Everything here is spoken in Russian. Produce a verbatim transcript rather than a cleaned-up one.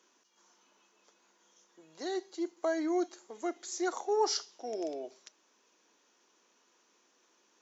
Дети поют в психушку.